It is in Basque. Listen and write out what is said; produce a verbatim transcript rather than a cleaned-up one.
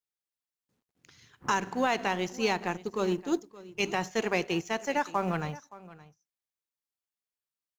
Arkua eta geziak hartuko ditut eta zerbait ehizatzera joango naiz.